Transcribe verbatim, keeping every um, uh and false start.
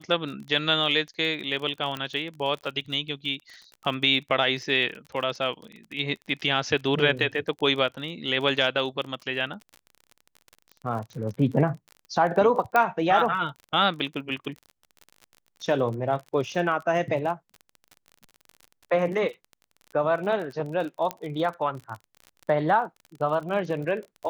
मतलब general knowledge के level का होना चाहिए, बहुत अधिक नहीं, क्योंकि हम भी पढ़ाई से थोड़ा-सा इ इतिहास से दूर रहते हुँ। थे, तो कोई बात नहीं, लेवल ज़्यादा ऊपर मत ले जाना। हाँ, चलो ठीक है ना। स्टार्ट जी। करूँ पक्का? तैयार हाँ, हो? हाँ। हाँ, बिल्कुल, बिल्कुल। चलो, मेरा क्वेश्चन आता है पहला। पहले गवर्नर जनरल ऑफ इंडिया कौन था? पहला गवर्नर जनरल ऑफ